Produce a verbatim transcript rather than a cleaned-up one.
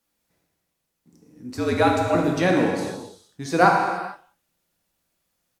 Until they got to one of the generals, who said, I,